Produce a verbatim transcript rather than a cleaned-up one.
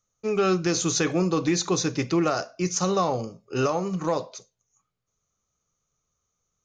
El single de su segundo disco se titula "It's a Long, Long Road".